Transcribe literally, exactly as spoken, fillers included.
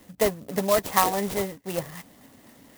the the more challenges we